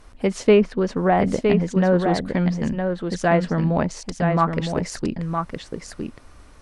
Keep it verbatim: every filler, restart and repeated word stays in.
His face was red, his and his nose was crimson. His nose was his eyes were moist, his eyes and mawkishly sweet. And mawkishly sweet.